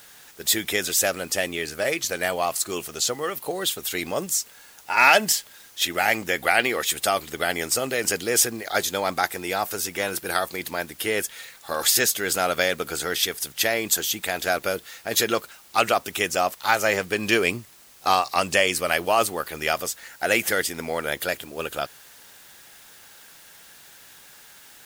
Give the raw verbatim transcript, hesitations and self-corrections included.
The two kids are seven and ten years of age. They're now off school for the summer, of course, for three months. And she rang the granny, or she was talking to the granny on Sunday and said, listen, as you know, I'm back in the office again. It's been hard for me to mind the kids. Her sister is not available because her shifts have changed, so she can't help out. And she said, look, I'll drop the kids off, as I have been doing uh, on days when I was working in the office, at eight thirty in the morning and collect them at one o'clock.